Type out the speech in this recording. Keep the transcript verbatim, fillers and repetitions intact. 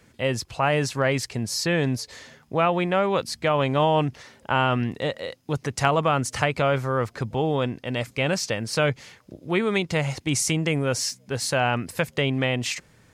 as players raise concerns. Well, we know what's going on um, with the Taliban's takeover of Kabul in, in Afghanistan. So we were meant to be sending this this um, fifteen-man